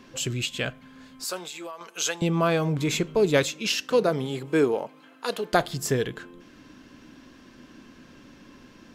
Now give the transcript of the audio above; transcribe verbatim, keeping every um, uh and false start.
Oczywiście. Sądziłam, że nie mają gdzie się podziać i szkoda mi ich było. A tu taki cyrk.